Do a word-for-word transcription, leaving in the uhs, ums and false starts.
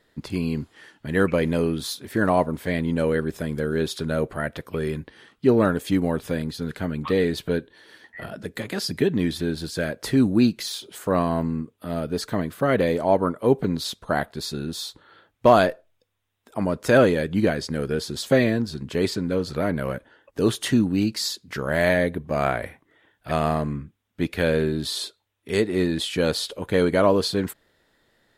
team. I mean, everybody knows, if you're an Auburn fan, you know everything there is to know practically, and you'll learn a few more things in the coming days. But uh, the, I guess the good news is, is that two weeks from uh, this coming Friday, Auburn opens practices. But I'm going to tell you, you guys know this as fans, and Jason knows that I know it. Those two weeks drag by um, because it is just, okay, we got all this information.